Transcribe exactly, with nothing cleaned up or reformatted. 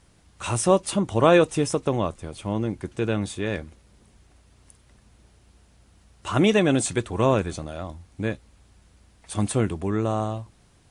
가서 참 버라이어티 했었던 것 같아요. 저는 그때 당시에 밤이 되면은 집에 돌아와야 되잖아요. 근데 전철도 몰라,